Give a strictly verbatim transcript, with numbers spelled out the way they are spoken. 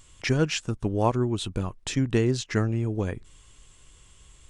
judged that the water was about two days' journey away.